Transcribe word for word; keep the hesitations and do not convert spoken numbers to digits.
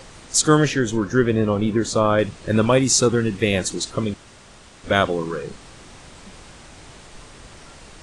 Skirmishers were driven in on either side, and the mighty Southern advance was coming to battle array.